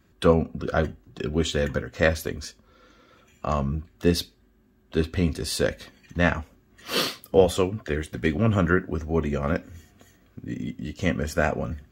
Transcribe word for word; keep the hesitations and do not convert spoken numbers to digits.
don't, I wish they had better castings. Um, this, this paint is sick. Now, also, there's the big one hundred with Woody on it. You, you can't miss that one.